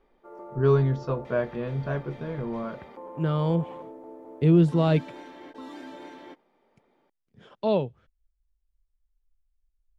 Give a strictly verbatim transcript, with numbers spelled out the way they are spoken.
Reeling yourself back in type of thing, or what? No. It was like... Oh.